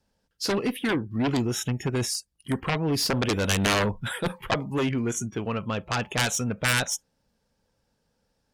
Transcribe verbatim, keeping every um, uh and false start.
So if you're really listening to this, you're probably somebody that I know, probably who listened to one of my podcasts in the past.